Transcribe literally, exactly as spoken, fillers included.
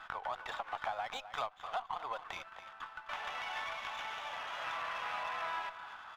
को अन्त्यसम्मका लागि क्लब हुन अनुबन्धित।